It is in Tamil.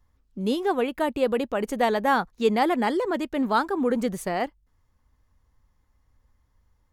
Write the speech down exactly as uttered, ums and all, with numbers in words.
நீங்க வழிகாட்டியபடி படிச்சதால தான் என்னால நல்ல மதிப்பெண் வாங்க முடிஞ்சது சார்.